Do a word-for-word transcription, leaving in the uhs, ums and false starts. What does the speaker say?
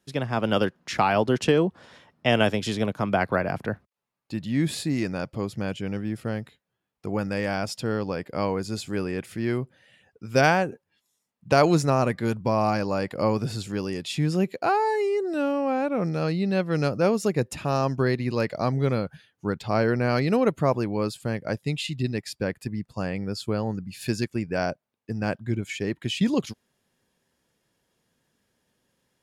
she's going to have another child or two, and I think she's going to come back right after. Did you see in that post-match interview, Frank, the when they asked her, like, oh, is this really it for you? That that was not a goodbye, like, oh, this is really it. She was like, ah, you know, I don't know. You never know. That was like a Tom Brady, like, I'm going to retire now. You know what it probably was, Frank? I think she didn't expect to be playing this well and to be physically that in that good of shape, because she looked